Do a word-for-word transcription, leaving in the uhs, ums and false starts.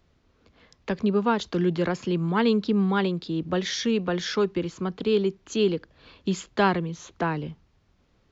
Так не бывает, что люди росли маленькие-маленькие, большие-большой пересмотрели телек и старыми стали.